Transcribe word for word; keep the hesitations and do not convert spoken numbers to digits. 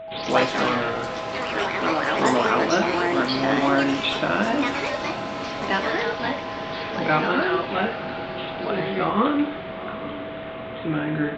Like a little outlet, like more on each side. Got my outlet. Got my outlet. Lights on. To my group.